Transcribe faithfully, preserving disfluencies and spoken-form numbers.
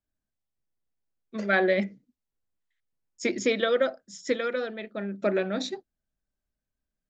Vale. Si si logro si logro dormir con por la noche.